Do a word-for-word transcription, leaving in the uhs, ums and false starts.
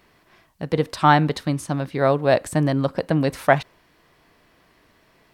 a bit of time between some of your old works and then look at them with fresh